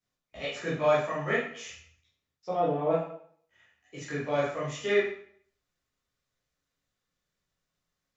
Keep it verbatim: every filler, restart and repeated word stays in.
It's goodbye from Rich. Sayonara. It's goodbye from Stu.